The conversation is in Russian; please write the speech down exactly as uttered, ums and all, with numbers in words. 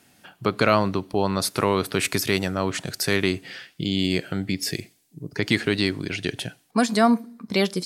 бэкграунду по настрою с точки зрения научных целей и амбиций? Вот каких людей вы ждете? Мы ждем прежде